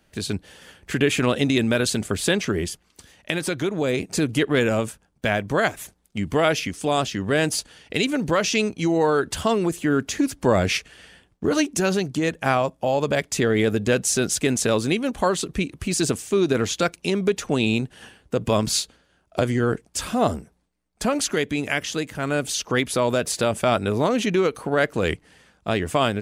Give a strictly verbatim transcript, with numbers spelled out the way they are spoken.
practice in traditional Indian medicine for centuries. And it's a good way to get rid of bad breath. You brush, you floss, you rinse, and even brushing your tongue with your toothbrush really doesn't get out all the bacteria, the dead skin cells, and even parts, pieces of food that are stuck in between the bumps of your tongue. Tongue scraping actually kind of scrapes all that stuff out. And as long as you do it correctly, uh, you're fine.